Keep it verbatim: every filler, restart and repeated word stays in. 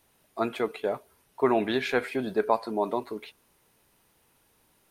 Antioquia, Colombie, chef-lieu du département d'Antioquia.